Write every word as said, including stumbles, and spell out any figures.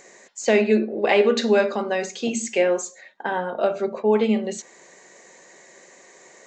So you're able to work on those key skills uh, of recording and listening